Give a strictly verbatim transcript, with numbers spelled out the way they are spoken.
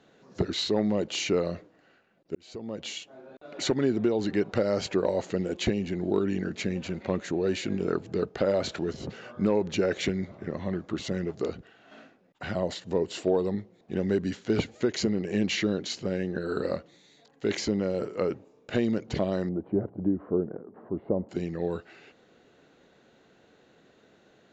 There's so much, uh, there's so much, so many of the bills that get passed are often a change in wording or change in punctuation. They're they're passed with no objection. You know, one hundred percent of the House votes for them. You know, maybe fi- fixing an insurance thing or uh, fixing a, a payment time that you have to do for for something, or